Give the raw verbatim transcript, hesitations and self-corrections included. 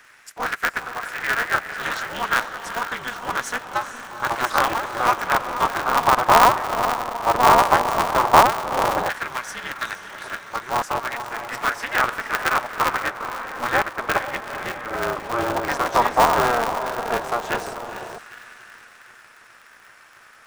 Scuole effettivamente i ragazzi delle scuole, Sporting Lisbona sette, Galatasaray Tottenham, Tottenham arba, arba أربعة، وفي الآخر مارسيليا ثلاثة. مجموعة صعبة جدا. مارسيليا على فكرة فرقة محترمة جدا، ولعبت امبارح جدا جدا وكسبت أربعة سانشيز.